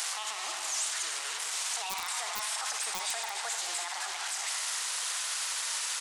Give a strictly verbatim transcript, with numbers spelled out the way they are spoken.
Mhm. Mhm. Ja, ja, das, das ist auch so ein bisschen deine Schuld, aber im Positiven Sinne, aber da kommen wir noch zu.